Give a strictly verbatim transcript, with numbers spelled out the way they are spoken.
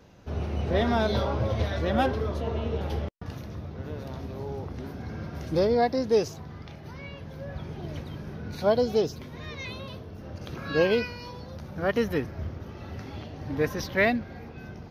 Remal, Remal. Baby, what is this? What is this? Baby, what is this? This is train.